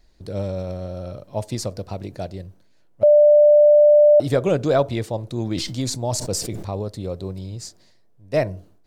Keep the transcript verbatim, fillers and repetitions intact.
the Office of the Public Guardian. Right? If you're going to do L P A Form two, which gives more specific power to your donors, then